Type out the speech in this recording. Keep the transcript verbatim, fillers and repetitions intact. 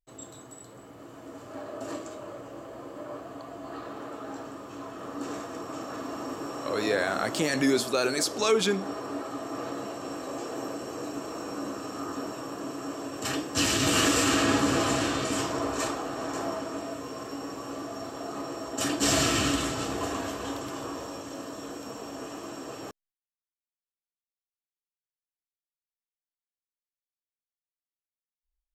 Oh yeah, I can't do this without an explosion.